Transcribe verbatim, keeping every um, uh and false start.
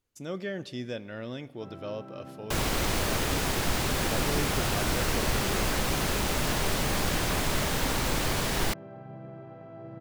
It's no guarantee that Neuralink will develop a fully